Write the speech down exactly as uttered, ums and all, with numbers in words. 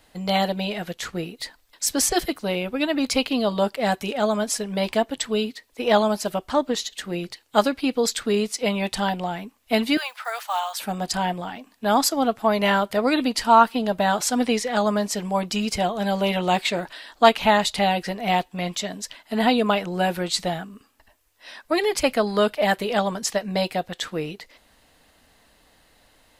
Anatomy of a tweet. Specifically, we're going to be taking a look at the elements that make up a tweet, the elements of a published tweet, other people's tweets in your timeline, and viewing profiles from the timeline. And I also want to point out that we're going to be talking about some of these elements in more detail in a later lecture, like hashtags and at mentions, and how you might leverage them. We're going to take a look at the elements that make up a tweet.